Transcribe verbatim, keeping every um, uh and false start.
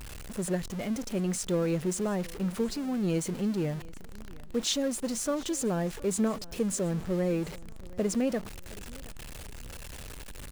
has left an entertaining story of his life in forty-one years in India, which shows that a soldier's life is not tinsel and parade, but is made up